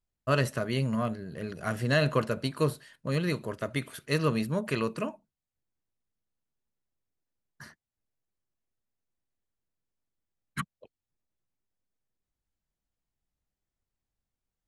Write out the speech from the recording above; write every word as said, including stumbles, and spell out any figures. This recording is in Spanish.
Ahora está bien, ¿no? El- el- al final el cortapicos, bueno, yo le digo cortapicos, ¿es lo mismo que el otro?